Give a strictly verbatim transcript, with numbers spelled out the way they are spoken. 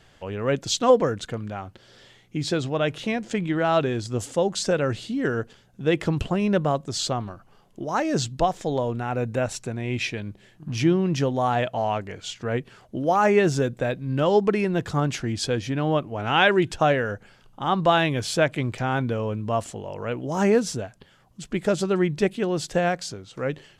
Well, you're right, the snowbirds come down. He says, what I can't figure out is the folks that are here, they complain about the summer. Why is Buffalo not a destination June, July, August, right? Why is it that nobody in the country says, you know what, when I retire, I'm buying a second condo in Buffalo, right? Why is that? It's because of the ridiculous taxes, right?